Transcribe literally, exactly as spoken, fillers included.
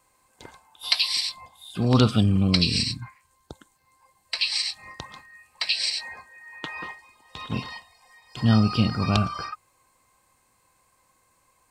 Sort of annoying. Wait, now we can't go back.